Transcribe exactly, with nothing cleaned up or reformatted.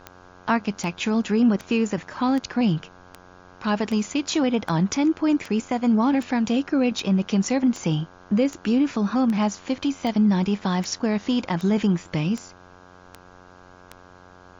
Architectural dream with views of College Creek. Privately situated on ten point three seven waterfront acreage in the Conservancy, this beautiful home has fifty-seven point nine five square feet of living space,